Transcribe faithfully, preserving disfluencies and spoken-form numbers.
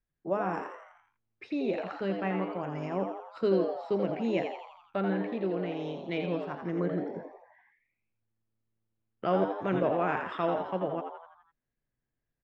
ว่าพี่อะเคยไปมาก่อนแล้ว คือคือเหมือนพี่อะตอนนั้นพี่ดูในในโทรศัพท์ในมือถือแล้วมันบอกว่าเขาเขาบอกว่า